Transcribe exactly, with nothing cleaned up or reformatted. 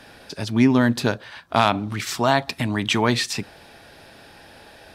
As we learn to um, reflect and rejoice together.